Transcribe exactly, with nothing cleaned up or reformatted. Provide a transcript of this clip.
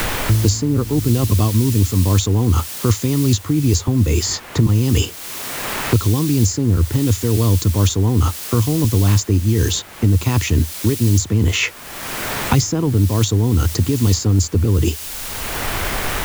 The singer opened up about moving from Barcelona, her family's previous home base, to Miami. The Colombian singer penned a farewell to Barcelona, her home of the last eight years, in the caption, written in Spanish. "I settled in Barcelona to give my son stability.